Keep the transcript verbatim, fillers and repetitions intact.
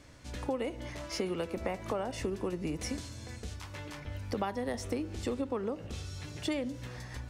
করে সেগুলোকে প্যাক করা শুরু করে দিয়েছি। তো বাজারে আসতেই চোখে পড়লো ট্রেন।